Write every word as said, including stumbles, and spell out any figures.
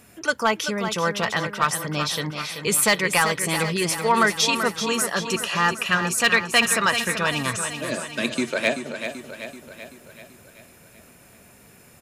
Look like here in Georgia and across the nation is Cedric Alexander. He is former Chief of Police of DeKalb County. Cedric, thanks so much for joining us. Yeah, thank you for having me.